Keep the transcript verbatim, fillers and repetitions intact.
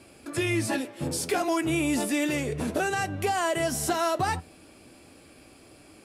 Дизель скоммуниздили на гаре собак.